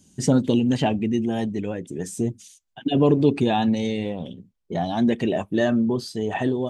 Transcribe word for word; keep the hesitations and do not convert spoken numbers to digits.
لسه ما اتكلمناش على الجديد لغايه دلوقتي، بس انا برضك يعني، يعني عندك الافلام، بص هي حلوه